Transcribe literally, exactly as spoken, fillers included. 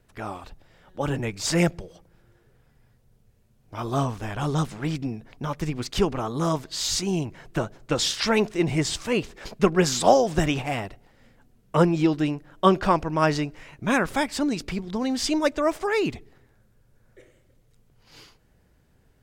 God. What an example. I love that. I love reading, not that he was killed, but I love seeing the, the strength in his faith, the resolve that he had. Unyielding, uncompromising. Matter of fact, some of these people don't even seem like they're afraid.